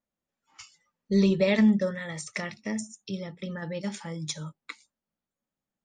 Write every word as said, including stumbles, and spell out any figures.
L'hivern dóna les cartes i la primavera fa el joc.